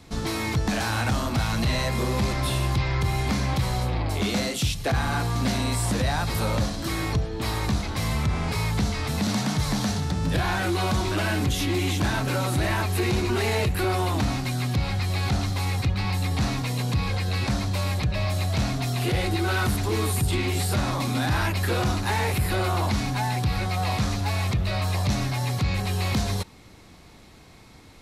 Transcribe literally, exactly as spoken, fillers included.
Ráno ma nebuď, je štátny sviatok. Darmo mlčíš nad rozliatým mliekom, keď ma vpustíš, som ako echo.